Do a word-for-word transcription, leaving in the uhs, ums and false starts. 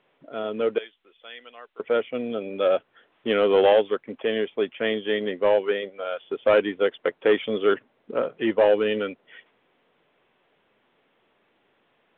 Uh, no day's the same in our profession, and, uh, you know, the laws are continuously changing, evolving. Uh, society's expectations are uh, evolving, and